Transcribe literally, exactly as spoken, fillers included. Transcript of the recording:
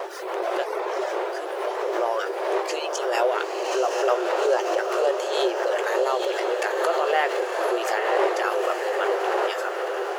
คือลองอ่ะคือจริงๆแล้วอ่ะเราเรามีเพื่อนอย่างเพื่อนที่เปิดร้านเหล้าเปิดอะไรด้วยกันก็ตอนแรกคุยกันจะเอาแบบมาลงทุนเนี่ยครับ